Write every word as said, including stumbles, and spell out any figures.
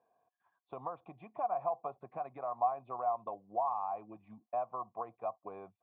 So, Merce, could you kind of help us to kind of get our minds around the why would you ever break up with